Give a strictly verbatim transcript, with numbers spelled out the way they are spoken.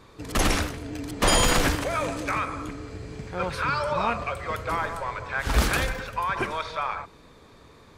Well done. The power of your dive bomb attack depends on your side.